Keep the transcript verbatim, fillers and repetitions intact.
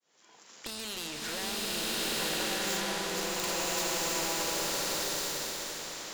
Billy Ryan.